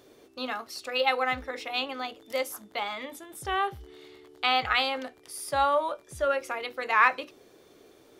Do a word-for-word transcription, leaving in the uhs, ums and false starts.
you know, straight at what I'm crocheting, and like this bends and stuff. And I am so, so excited for that because